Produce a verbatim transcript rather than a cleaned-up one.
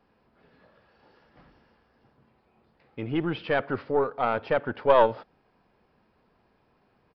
In Hebrews chapter four, uh, chapter twelve,